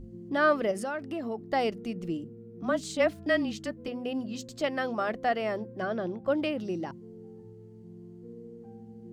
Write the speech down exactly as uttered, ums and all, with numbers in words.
ನಾವ್ ರೆಸಾರ್ಟ್‌ಗೆ ಹೋಗ್ತಾ ಇರ್ತಿದ್ವಿ ಮತ್ ಶೆಫ್ ನನ್ ಇಷ್ಟದ್ ತಿಂಡಿನ್ ಇಷ್ಟ್ ಚೆನ್ನಾಗ್ ಮಾಡ್ತಾರೆ ಅಂತ ನಾನ್ ಅನ್ಕೊಂಡೇ ಇರ್ಲಿಲ್ಲ.